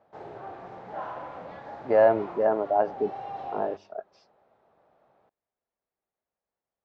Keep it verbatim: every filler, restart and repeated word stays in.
جامد جامد، عاش جدا. عاش عاش.